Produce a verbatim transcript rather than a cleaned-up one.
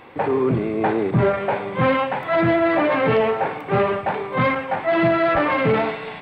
तूने